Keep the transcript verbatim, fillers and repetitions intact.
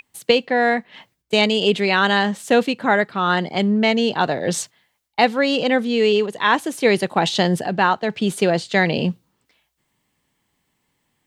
Baker, Danny Adriana, Sophie Carter-Kahn, and many others. Every interviewee was asked a series of questions about their P C O S journey.